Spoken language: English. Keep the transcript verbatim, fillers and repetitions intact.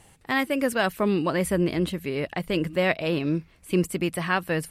And I think as well, from what they said in the interview, I think their aim seems to be to have those